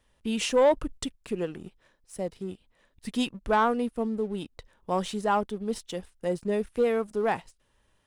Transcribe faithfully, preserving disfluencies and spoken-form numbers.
"Be sure particularly," said he, "to keep Brownie from the wheat. While she's out of mischief, there's no fear of the rest."